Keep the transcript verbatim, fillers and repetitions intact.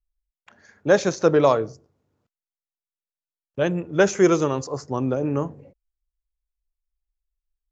ليش ستابلايزد؟ لان ليش في ريزونانس اصلا؟ لانه